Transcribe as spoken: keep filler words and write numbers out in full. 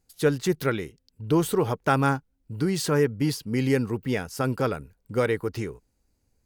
चलचित्रले दोस्रो हप्तामा दुई सय बिस मिलियन रुपियाँ सङ्कलन गरेको थियो।